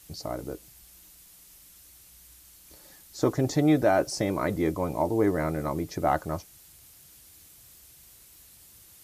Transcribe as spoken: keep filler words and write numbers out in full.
inside of it. So continue that same idea going all the way around, and I'll meet you back and I'll